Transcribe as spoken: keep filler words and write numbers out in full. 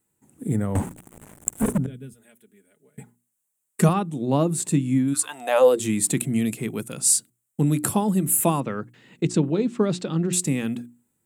You know, that doesn't have to be that way. God loves to use analogies to communicate with us. When we call him Father, it's a way for us to understand